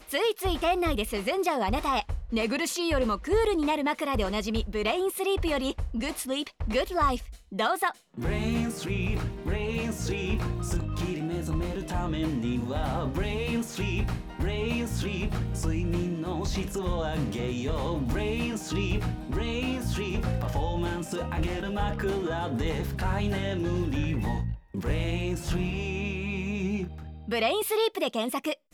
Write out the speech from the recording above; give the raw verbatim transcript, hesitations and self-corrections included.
ついつい店内で涼んじゃうあなたへ、寝苦しい夜もクールになる枕でおなじみブレインスリープより Good Sleep, Good Life どうぞ。ブレインスリープ、ブレインスリープ、すっきり目覚めるためにはブレインスリープ、ブレインスリープ、睡眠の質を上げよう。ブレインスリープ、ブレインスリープ、パフォーマンス上げる枕で深い眠りを。ブレインスリープ、ブレインスリープで検索。